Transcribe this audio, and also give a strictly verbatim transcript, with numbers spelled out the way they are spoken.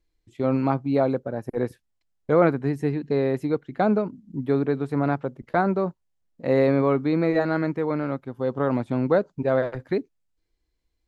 opción más viable para hacer eso. Pero bueno, te, te- te sigo explicando. Yo duré dos semanas practicando. Eh, me volví medianamente bueno en lo que fue programación web, JavaScript.